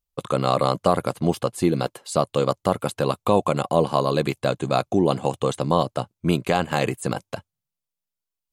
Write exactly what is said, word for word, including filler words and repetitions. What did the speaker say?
jotka naaraan tarkat mustat silmät saattoivat tarkastella kaukana alhaalla levittäytyvää kullanhohtoista maata minkään häiritsemättä.